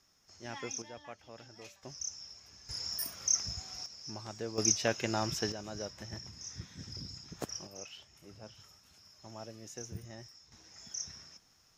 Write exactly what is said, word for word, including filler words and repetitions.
यहाँ पे पूजा पाठ हो रहा है दोस्तों। महादेव बगीचा के नाम से जाना जाते हैं। और इधर हमारे मिसेस भी हैं।